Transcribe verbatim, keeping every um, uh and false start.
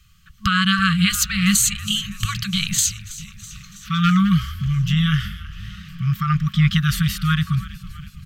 Para a S B S em português. Fala, Lu. Bom dia. Vamos falar um pouquinho aqui da sua história com